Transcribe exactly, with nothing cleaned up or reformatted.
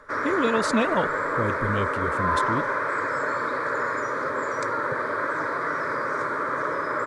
"Here, little snail!" cried Pinocchio from the street.